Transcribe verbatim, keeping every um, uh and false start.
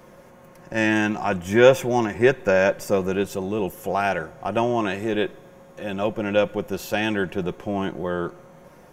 And I just want to hit that so that it's a little flatter. I don't want to hit it and open it up with the sander to the point where